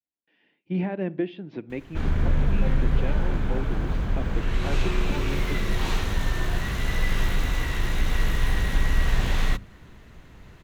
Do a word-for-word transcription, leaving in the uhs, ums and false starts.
He had ambitions of making the company the General Motors of the Argentinian business.